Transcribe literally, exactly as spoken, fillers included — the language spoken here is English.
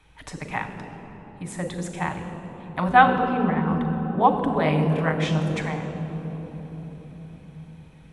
"To the captain," he said to his caddy, and without looking round, walked away in the direction of the tram.